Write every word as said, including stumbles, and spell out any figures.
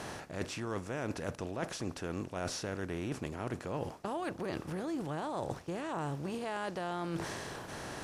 at your event at the Lexington last Saturday evening. How'd it go? Oh, it went really well. Yeah, we had... Um,